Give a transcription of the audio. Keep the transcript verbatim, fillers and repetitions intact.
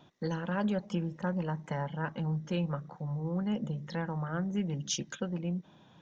La radioattività della Terra è un tema comune dei tre romanzi del ciclo dell'Impero.